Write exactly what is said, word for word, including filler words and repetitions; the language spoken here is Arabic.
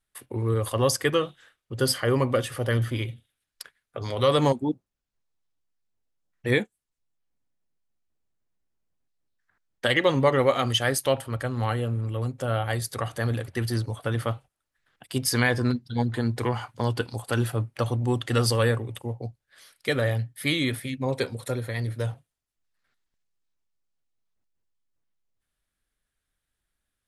وخلاص كده، وتصحى يومك بقى تشوف هتعمل فيه ايه. فالموضوع ده موجود. ايه، تقريبا بره بقى، مش عايز تقعد في مكان معين. لو انت عايز تروح تعمل اكتيفيتيز مختلفة، اكيد سمعت ان انت ممكن تروح مناطق مختلفة، بتاخد بوت كده صغير وتروحوا كده. يعني في في مناطق مختلفة يعني في ده.